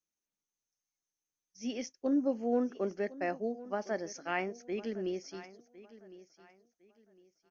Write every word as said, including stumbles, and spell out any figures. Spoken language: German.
Sie ist unbewohnt und wird bei Hochwasser des Rheins regelmäßig